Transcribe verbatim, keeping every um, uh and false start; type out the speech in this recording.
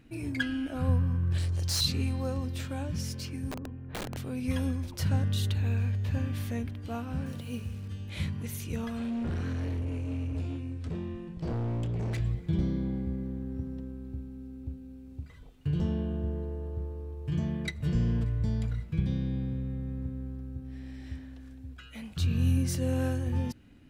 You know that she will trust you, for you've touched her perfect body with your mind. And Jesus